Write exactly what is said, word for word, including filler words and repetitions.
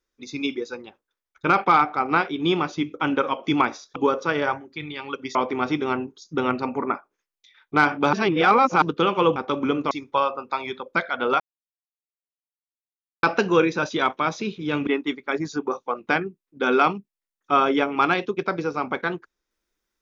di sini biasanya. Kenapa? Karena ini masih under optimize. Buat saya mungkin yang lebih optimasi dengan dengan sempurna. Nah, bahasa ini alasan sebetulnya kalau atau belum tahu simple tentang YouTube Tag adalah kategorisasi apa sih yang mengidentifikasi sebuah konten dalam uh, yang mana itu kita bisa sampaikan